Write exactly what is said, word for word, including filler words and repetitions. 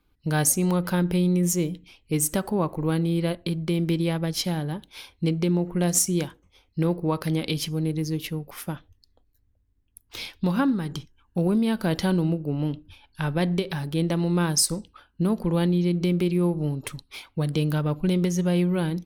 ng'asiimwa kampeyini ze ezitakoowa kulwanirira eddembe ly'abakyala ne demokulasiya n'okuwakanya ekibonerezo ky'okufa. Muhammad ow'emyaka ataano mu gumu abadde agenda mu maaso n'okulwanirira eddembe ly'obuntu wadde ng'abakulembeze ba Iran